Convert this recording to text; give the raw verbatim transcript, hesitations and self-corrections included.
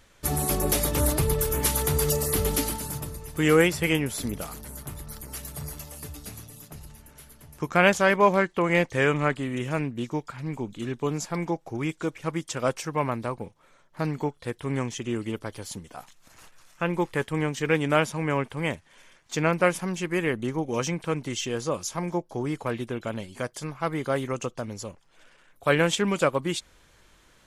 브이오에이 세계뉴스입니다. 북한의 사이버 활동에 대응하기 위한 미국, 한국, 일본 삼 국 고위급 협의체가 출범한다고 한국 대통령실이 육 일 밝혔습니다. 한국 대통령실은 이날 성명을 통해 지난달 삼십일 일 미국 워싱턴 디씨에서 삼 국 고위 관리들 간에 이 같은 합의가 이루어졌다면서 관련 실무 작업이